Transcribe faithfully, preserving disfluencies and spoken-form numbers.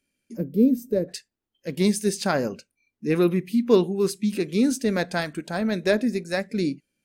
against that, against this child. There will be people who will speak against him at time to time, and that is exactly